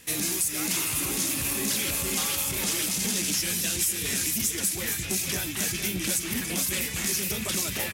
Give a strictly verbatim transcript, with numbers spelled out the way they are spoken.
Je danse, les visuels souhaitent, beaucoup d'âme, il y a des lignes, parce que lui qu'on a fait, et je ne donne pas dans la tête.